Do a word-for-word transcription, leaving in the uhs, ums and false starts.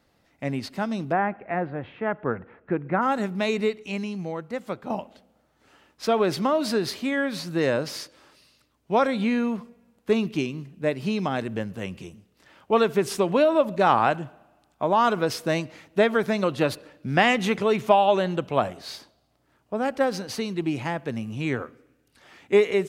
And He's coming back as a shepherd. Could God have made it any more difficult? So as Moses hears this, what are you thinking that he might have been thinking? Well, if it's the will of God, a lot of us think that everything will just magically fall into place. Well, that doesn't seem to be happening here. It,